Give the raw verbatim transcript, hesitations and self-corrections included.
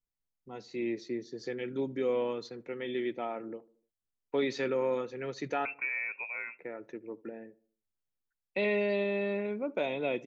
Ma sì, sì, sì, se nel dubbio sempre meglio evitarlo. Poi se, lo, se ne usi tanto, che altri problemi. E va bene, dai,